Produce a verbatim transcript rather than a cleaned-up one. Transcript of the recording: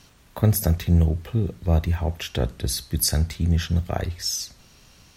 Konstantinopel war die Hauptstadt des Byzantinischen Reichs.